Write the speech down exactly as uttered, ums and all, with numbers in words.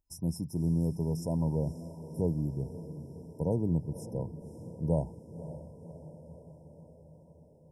с носителями этого самого ковида. Правильно прочитал? Да.